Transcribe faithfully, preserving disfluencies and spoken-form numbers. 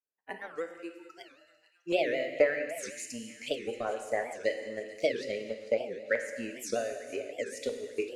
A number of people claim yeah, they're very sixty people by the sounds of it, and the thirteen of them rescued, so yeah, it's still a bit